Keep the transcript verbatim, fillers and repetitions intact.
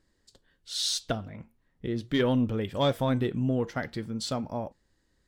stunning. It is beyond belief. I find it more attractive than some art